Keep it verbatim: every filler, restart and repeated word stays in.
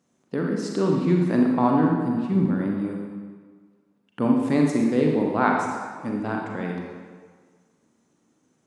There is still youth and honor and humor in you. Don't fancy they will last in that trade.